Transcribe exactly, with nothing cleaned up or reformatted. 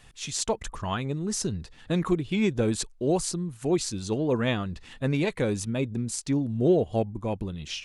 She stopped crying and listened, and could hear those awesome voices all around, and the echoes made them still more hobgoblinish.